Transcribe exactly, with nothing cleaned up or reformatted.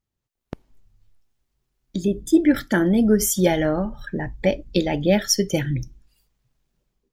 Les Tiburtins négocient alors la paix et la guerre se termine.